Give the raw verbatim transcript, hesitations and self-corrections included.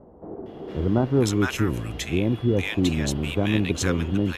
As a matter of routine, the N T S B man examined the plane's